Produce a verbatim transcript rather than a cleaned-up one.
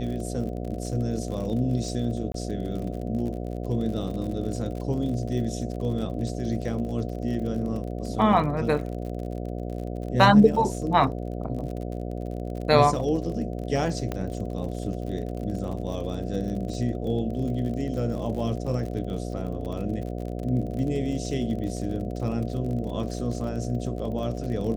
bir sen- senarist var. Onun işlerini çok seviyorum. Bu komedi anlamında. Mesela Community diye bir sitcom yapmıştı. Rick and Morty diye bir animasyon Aa, yaptı. evet. Ben Yani de bu... aslında Ha, pardon. Devam. mesela orada da gerçekten çok absürt bir mizah var bence. Hani bir şey olduğu gibi değil de hani abartarak da gösterme var. Hani bir nevi şey gibi hissediyorum. Tarantino mu aksiyon sahnesini çok abartır ya. Orada